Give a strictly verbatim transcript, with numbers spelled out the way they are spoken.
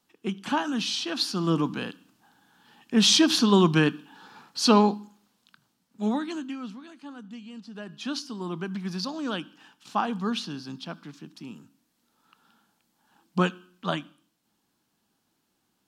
it kind of shifts a little bit. It shifts a little bit. So what we're going to do is we're going to kind of dig into that just a little bit because there's only like five verses in chapter fifteen. But like